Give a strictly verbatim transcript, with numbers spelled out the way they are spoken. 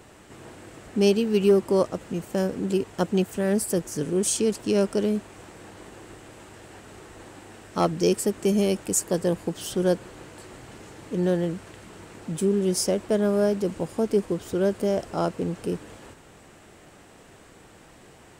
मेरी वीडियो को अपनी फैमिली अपनी फ्रेंड्स तक ज़रूर शेयर किया करें। आप देख सकते हैं किस कदर खूबसूरत इन्होंने ज्वेलरी सेट पहना हुआ है जो बहुत ही खूबसूरत है। आप इनके